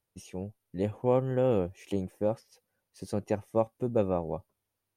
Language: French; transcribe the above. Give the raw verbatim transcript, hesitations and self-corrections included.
Les Hohenlohe-Schweinfürst, ce sont terres fort peu bavarois.